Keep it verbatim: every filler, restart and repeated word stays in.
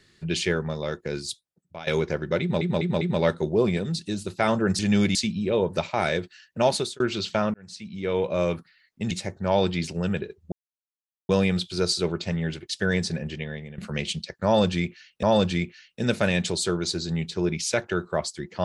To share Malarka's bio with everybody, Malarka Williams is the founder and Ingenuity C E O of The Hive, and also serves as founder and C E O of Indie Technologies Limited. Williams possesses over ten years of experience in engineering and information technology, technology in the financial services and utility sector across three continents.